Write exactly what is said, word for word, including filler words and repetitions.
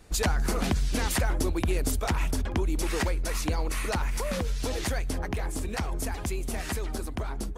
Jack, huh? Now stop when we in the spot. Booty moving weight like she on the block. With a drink, I got to know. Tight jeans tattoo, cause I'm rockin'.